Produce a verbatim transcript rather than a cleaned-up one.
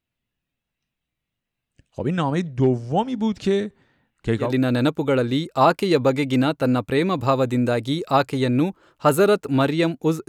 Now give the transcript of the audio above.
خب این نامه دومی بود که ಕೆಳಗಿನ ನೆನಪುಗಳಲ್ಲಿ ಆಕೆಯ ಬಗೆಗಿನ ತನ್ನ ಪ್ರೇಮಭಾವದಿಂದಾಗಿ ಆಕೆಯನ್ನು ಹಜರತ್ ಮರಿಯಂ ಉಜ್